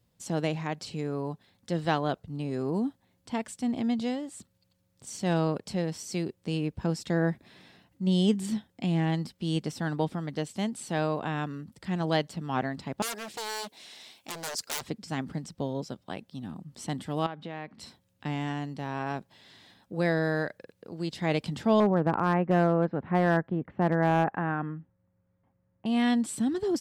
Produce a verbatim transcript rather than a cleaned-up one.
So they had to develop new text and images so to suit the poster needs and be discernible from a distance. So um, kind of led to modern typography and those graphic design principles of like, you know, central object and uh, where we try to control where the eye goes with hierarchy, et cetera. Um, and some of those